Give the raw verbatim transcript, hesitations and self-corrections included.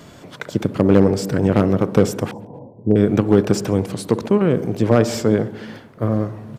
какие-то проблемы на стороне раннера тестов и другой тестовой инфраструктуры, девайсы